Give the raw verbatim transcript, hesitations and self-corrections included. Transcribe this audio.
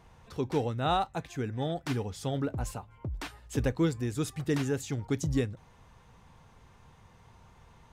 Notre Corona, actuellement, il ressemble à ça. C'est à cause des hospitalisations quotidiennes